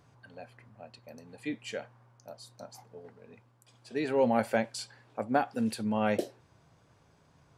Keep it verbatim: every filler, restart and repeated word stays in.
and left and right again in the future. That's, that's all really. So these are all my effects. I've mapped them to my